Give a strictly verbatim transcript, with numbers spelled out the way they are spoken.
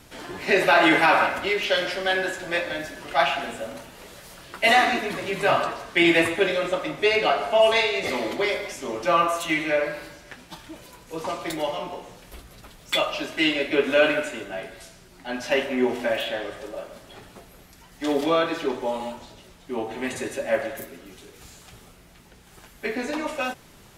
is that you haven't. You've shown tremendous commitment and professionalism in everything that you've done. Be this putting on something big like Follies, or Wix, or Dance Studio, or something more humble, such as being a good learning teammate and taking your fair share of the load. Your word is your bond. You're committed to everything that you do. Because in your first